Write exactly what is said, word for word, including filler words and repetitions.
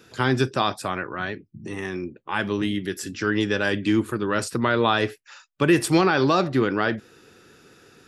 kinds of thoughts on it, right? And I believe it's a journey that I do for the rest of my life, but it's one I love doing, right?